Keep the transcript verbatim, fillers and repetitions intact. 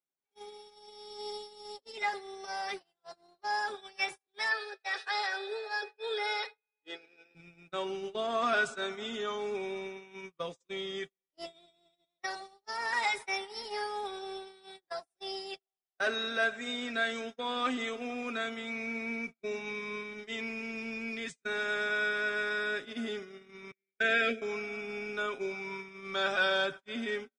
إلى الله والله يسمع تحاوركما إن الله سميع بصير إن الله سميع بصير الذين يظاهرون منكم من نسائهم ما هن أمهاتهم